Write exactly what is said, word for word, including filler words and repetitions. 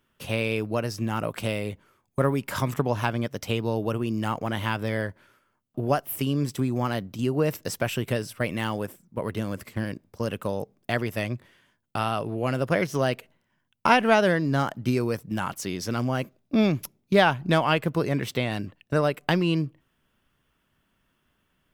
okay, what is not okay, what are we comfortable having at the table, what do we not want to have there, what themes do we want to deal with, especially because right now with what we're dealing with, current political everything, uh, one of the players is like, I'd rather not deal with Nazis. And I'm like, mm, yeah, no, I completely understand. And they're like, I mean,